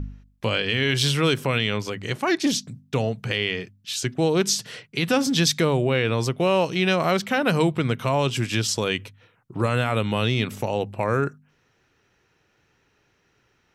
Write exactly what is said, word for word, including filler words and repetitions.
But it was just really funny. I was like, if I just don't pay it, she's like, well, it's it doesn't just go away. And I was like, well, you know, I was kind of hoping the college would just like run out of money and fall apart.